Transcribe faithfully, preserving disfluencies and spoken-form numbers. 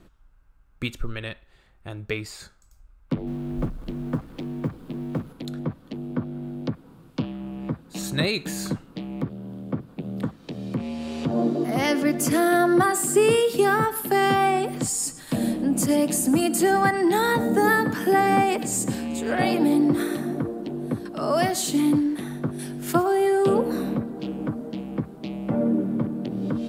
beats per minute and bass. Snakes. Every time I see your face, it takes me to another place, dreaming, wishing for you.